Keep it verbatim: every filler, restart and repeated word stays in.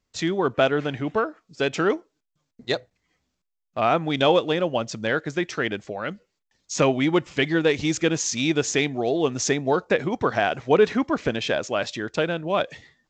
two are better than Hooper. Is that true? Yep. Um, we know Atlanta wants him there because they traded for him. So we would figure that he's going to see the same role and the same work that Hooper had. What did Hooper finish as last year? Tight end what?